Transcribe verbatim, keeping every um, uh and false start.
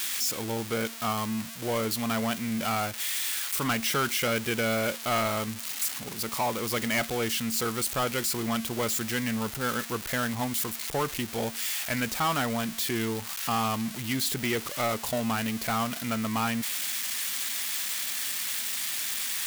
a little bit um, was when I went and uh, for my church uh, did a um, what was it called? It was like an Appalachian service project. So we went to West Virginia and repair, repairing homes for poor people. And the town I went to um, used to be a, a coal mining town, and then the mine